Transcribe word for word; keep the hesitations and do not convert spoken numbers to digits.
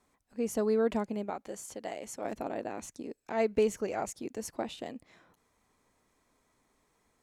Okay, so we were talking about this today, so I thought I'd ask you. I basically ask you this question.